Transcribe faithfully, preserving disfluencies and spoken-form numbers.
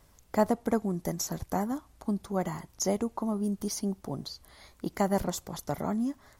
Cada pregunta encertada puntuarà zero coma vint-i-cinc punts i cada resposta errònia